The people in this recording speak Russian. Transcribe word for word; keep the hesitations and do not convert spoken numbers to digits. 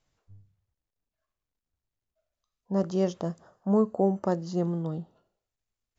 надежда мой ком подземной